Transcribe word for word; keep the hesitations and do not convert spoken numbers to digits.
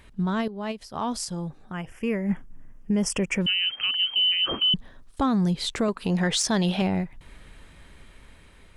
My wife's also, I fear, Mister Trevelyan, fondly stroking her sunny hair.